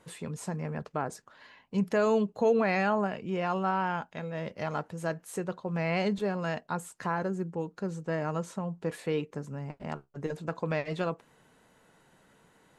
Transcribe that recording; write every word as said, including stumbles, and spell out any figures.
filme Saneamento Básico. Então, com ela, e ela, ela, é- ela, apesar de ser da comédia, ela, as caras e bocas dela são perfeitas, né? Ela, dentro da comédia, ela